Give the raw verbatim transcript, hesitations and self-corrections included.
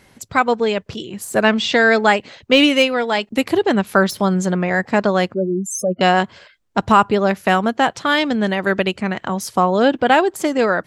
It's probably a piece. And I'm sure like maybe they were like, they could have been the first ones in America to like release like a, a popular film at that time. And then everybody kind of else followed. But I would say they were a